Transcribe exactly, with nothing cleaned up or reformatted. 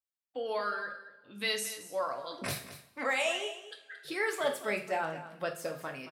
for this world. Right? Here's let's break down what's so funny.